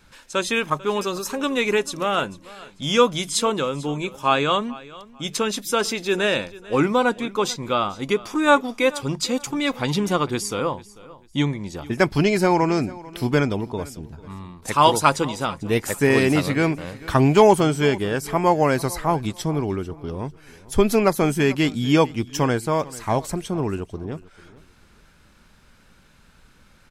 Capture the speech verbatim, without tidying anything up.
사실 박병호 선수 상금 얘기를 했지만 이억 이천 연봉이 과연 이천십사 시즌에 얼마나 뛸 것인가, 이게 프로야구계 전체 초미의 관심사가 됐어요. 이용균 기자. 일단 분위기상으로는 두 배는 넘을 것 같습니다. 음, 사억 사천 이상. 넥센이 지금 네. 강정호 선수에게 삼억 원에서 사억 이천으로 올려줬고요. 손승락 선수에게 이억 육천에서 사억 삼천으로 올려줬거든요.